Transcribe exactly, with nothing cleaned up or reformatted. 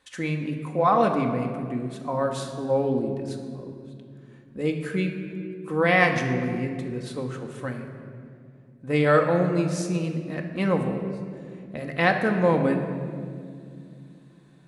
Extreme equality may produce are slowly disclosed. They creep gradually into the social frame. They are only seen at intervals, and at the moment